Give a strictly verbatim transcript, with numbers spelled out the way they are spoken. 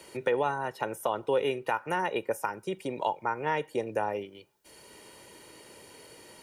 ไปว่าฉันสอนตัวเองจากหน้าเอกสารที่พิมพ์ออกมาง่ายเพียงใด